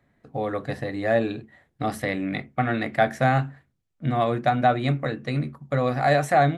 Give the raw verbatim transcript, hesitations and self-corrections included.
o lo que sería el, no sé, el, Ne- bueno, el Necaxa no ahorita anda bien por el técnico, pero hay, o sea, hay